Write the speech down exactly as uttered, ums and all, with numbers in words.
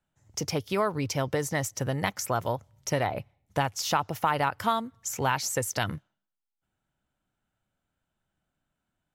to take your retail business to the next level today. That's shopify.com slash system.